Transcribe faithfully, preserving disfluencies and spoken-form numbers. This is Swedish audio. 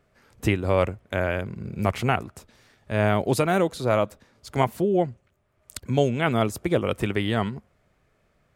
tillhör eh, nationellt. Eh, och sen är det också så här att ska man få många N H L-spelare till V M